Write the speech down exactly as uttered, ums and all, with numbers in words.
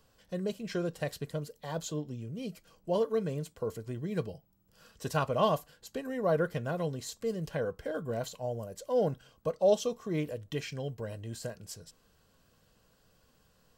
and making sure the text becomes absolutely unique while it remains perfectly readable. To top it off, Spin Rewriter can not only spin entire paragraphs all on its own, but also create additional brand new sentences.